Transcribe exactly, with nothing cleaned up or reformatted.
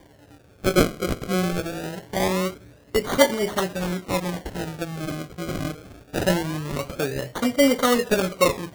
And it's certainly something we probably have been doing. I think it's always been important